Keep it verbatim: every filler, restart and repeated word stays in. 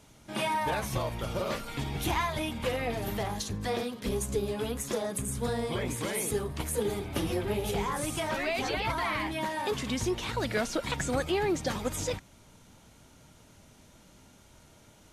Yeah. That's off the hook. Cali girl, fashion thing, pierced earrings, studs and swings. Bling, bling. So excellent earrings. Cali girl, where'd you get that? Introducing Cali Girl So Excellent Earrings doll with six.